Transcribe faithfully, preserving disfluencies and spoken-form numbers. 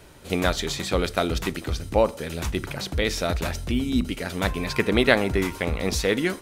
Gimnasio, si solo están los típicos deportes, las típicas pesas, las típicas máquinas que te miran y te dicen, ¿en serio?